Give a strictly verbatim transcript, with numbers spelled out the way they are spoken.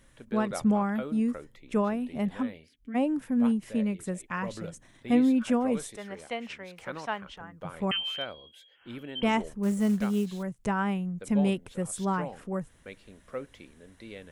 Once more, youth, joy, and hope sprang from the phoenix's ashes and rejoiced in the centuries of sunshine before themselves. Death was indeed worth dying to make this life worth making protein and D N A.